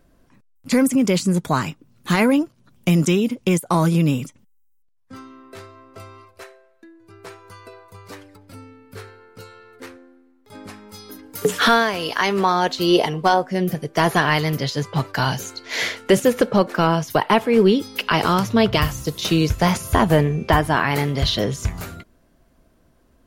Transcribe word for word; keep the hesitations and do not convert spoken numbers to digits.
Terms and conditions apply. Hiring? Indeed is all you need. Hi, I'm Margie and welcome to the Desert Island Dishes podcast. This is the podcast where every week I ask my guests to choose their seven desert island dishes.